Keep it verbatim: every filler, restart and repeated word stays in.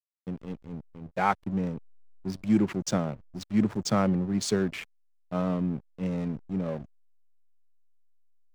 and, and, and, and document this beautiful time, this beautiful time in research. Um, and, you know,